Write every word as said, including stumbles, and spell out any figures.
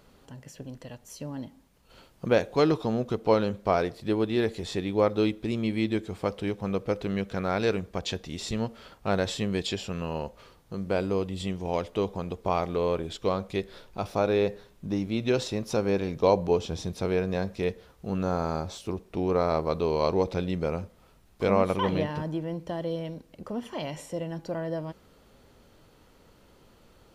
anche sull'interazione. Vabbè, quello comunque poi lo impari. Ti devo dire che se riguardo i primi video che ho fatto io quando ho aperto il mio canale ero impacciatissimo, adesso invece sono bello disinvolto, quando parlo riesco anche a fare dei video senza avere il gobbo, cioè senza avere neanche una struttura, vado a ruota libera, però Come fai l'argomento... a diventare, come fai a essere naturale davanti?